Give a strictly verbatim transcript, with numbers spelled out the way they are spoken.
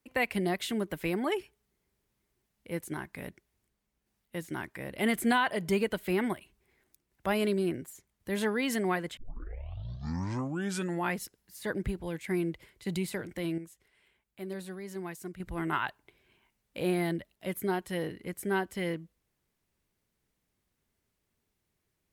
that connection with the family, it's not good. It's not good. And it's not a dig at the family by any means. There's a reason why the ch- there's a reason why s- certain people are trained to do certain things, and there's a reason why some people are not. And it's not to it's not to